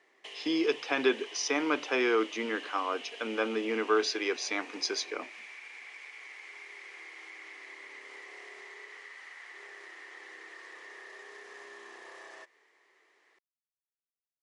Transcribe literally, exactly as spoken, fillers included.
He attended San Mateo Junior College and then the University of San Francisco.